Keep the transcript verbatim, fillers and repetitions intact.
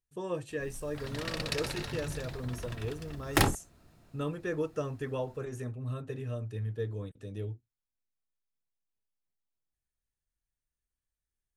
forte, aí só ir ganhando. Eu sei que essa é a premissa mesmo, mas não me pegou tanto, igual, por exemplo, um Hunter x Hunter me pegou, entendeu?